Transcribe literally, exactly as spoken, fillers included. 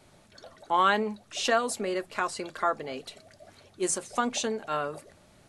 on shells made of calcium carbonate is a function of